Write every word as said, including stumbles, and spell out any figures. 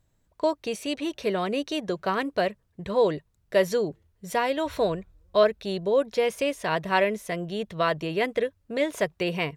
को किसी भी खिलौने की दुकान पर ढोल, कज़ू, ज़ाइलोफ़ोन और कीबोर्ड जैसे साधारण संगीत वाद्य यंत्र मिल सकते हैं।